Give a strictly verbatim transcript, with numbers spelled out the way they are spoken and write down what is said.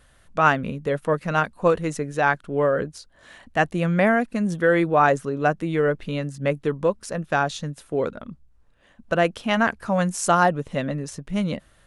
by me, therefore cannot quote his exact words, that the Americans very wisely let the Europeans make their books and fashions for them. But I cannot coincide with him in this opinion.